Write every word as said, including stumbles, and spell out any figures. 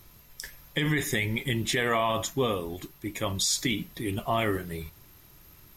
Everything in Gerard's world becomes steeped in irony.